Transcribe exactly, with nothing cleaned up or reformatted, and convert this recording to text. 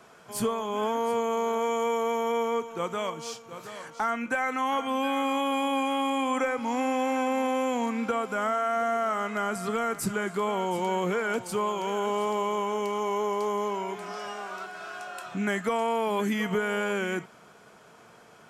تو داداش عمدن عبورمون دادن از قتلگاه تو، نگاهی به